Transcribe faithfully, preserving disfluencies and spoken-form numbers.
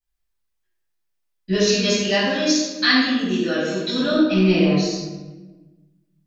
Los investigadores han dividido al futuro en eras.